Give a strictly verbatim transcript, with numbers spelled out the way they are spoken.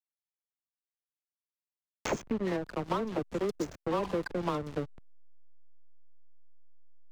Сильная команда против слабой команды.